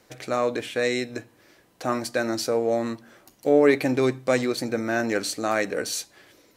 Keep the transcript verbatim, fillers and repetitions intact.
cloud, the shade, tungsten and so on, or you can do it by using the manual sliders.